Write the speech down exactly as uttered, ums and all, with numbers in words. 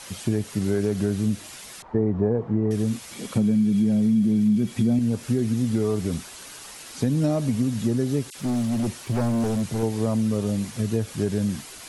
Sürekli böyle gözüm şeyde, bir yerin kalemde bir ayın gözünde plan yapıyor gibi gördüm. Senin abi gibi gelecekle ilgili planların, programların, hedeflerin,